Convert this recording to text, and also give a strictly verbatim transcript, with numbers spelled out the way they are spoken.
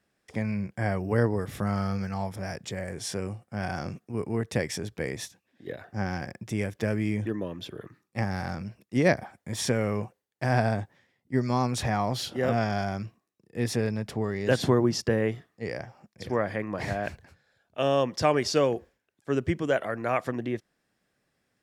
And uh, where we're from and all of that jazz. So um, we're, we're Texas based. Yeah. Uh, D F W. Your mom's room. Um, yeah. So uh, your mom's house yep. um, is a notorious. That's where we stay. Yeah. That's yeah. where I hang my hat. um, Tommy, so for the people that are not from the D F W,